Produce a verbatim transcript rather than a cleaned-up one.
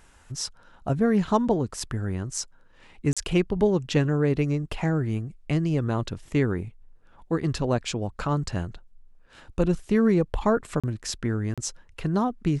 a very humble experience, is capable of generating and carrying any amount of theory or intellectual content. But a theory apart from an experience cannot be